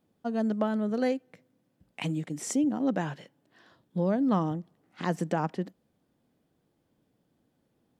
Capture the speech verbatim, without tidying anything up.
on the bottom of the lake, and you can sing all about it. Lauren Long has adopted